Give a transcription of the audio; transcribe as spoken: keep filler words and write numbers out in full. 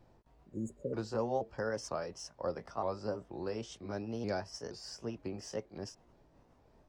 These protozoal parasites are the cause of leishmaniasis, sleeping sickness.